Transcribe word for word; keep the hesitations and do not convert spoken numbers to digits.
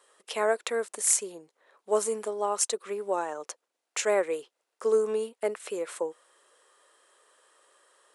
The character of the scene was in the last degree wild, dreary, gloomy, and fearful.